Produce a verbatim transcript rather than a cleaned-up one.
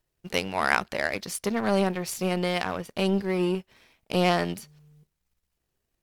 something more out there. I just didn't really understand it. I was angry, and